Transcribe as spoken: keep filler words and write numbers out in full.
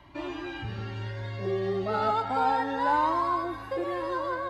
Uma palavra